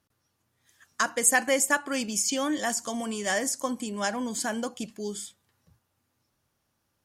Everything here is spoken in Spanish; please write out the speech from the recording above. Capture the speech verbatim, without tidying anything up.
A pesar de esta prohibición, las comunidades continuaron usando quipús.